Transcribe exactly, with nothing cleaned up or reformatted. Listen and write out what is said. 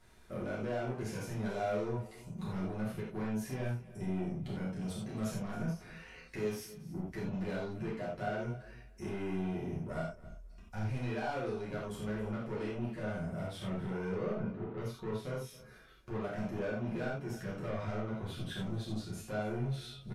hablar de algo que se ha señalado con alguna frecuencia eh, durante las últimas semanas, que es que el Mundial de Qatar eh, ha, ha generado, digamos, una, una polémica a su alrededor, entre otras cosas, por la cantidad de migrantes que han trabajado en la construcción de sus estadios,